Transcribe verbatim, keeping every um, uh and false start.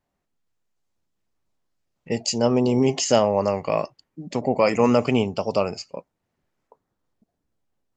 え、ちなみにミキさんはなんか、どこかいろんな国に行ったことあるんですか？